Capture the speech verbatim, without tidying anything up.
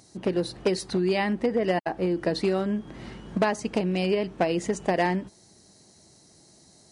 que los estudiantes de la educación básica y media del país estarán